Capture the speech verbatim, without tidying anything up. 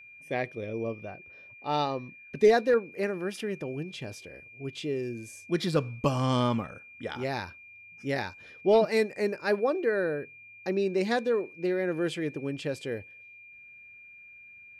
Exactly. I love that. Um, but they had their anniversary at the Winchester, which is... Which is a bummer. Yeah. Yeah. Yeah. Well, and, and I wonder... I mean, they had their, their anniversary at the Winchester...